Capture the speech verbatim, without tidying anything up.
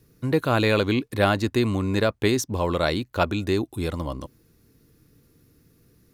തൻ്റെ കാലയളവിൽ രാജ്യത്തെ മുൻനിര പേസ് ബൗളറായി കപിൽ ദേവ് ഉയർന്നുവന്നു.